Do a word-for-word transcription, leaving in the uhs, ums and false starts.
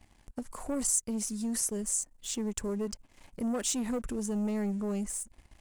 "Of course it is useless," she retorted, in what she hoped was a merry voice.